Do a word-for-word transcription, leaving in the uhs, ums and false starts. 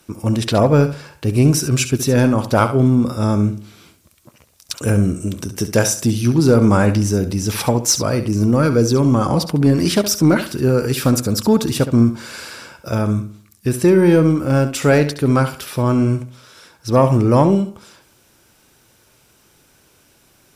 Und ich glaube, da ging es im Speziellen auch darum, ähm, ähm, dass die User mal diese, diese V zwei, diese neue Version mal ausprobieren. Ich habe es gemacht, ich fand es ganz gut. Ich habe einen ähm, Ethereum-Trade äh, gemacht von, es war auch ein Long,